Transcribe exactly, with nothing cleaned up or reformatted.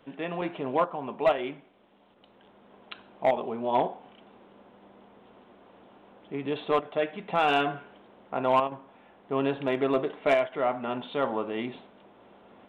Then we can work on the blade all that we want. So you just sort of take your time. I know I'm doing this maybe a little bit faster. I've done several of these.